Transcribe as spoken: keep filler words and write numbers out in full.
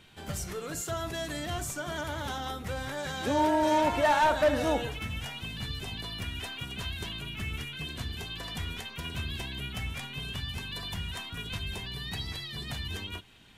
اصبر وصابر يا صابر زوك يا عقل زوك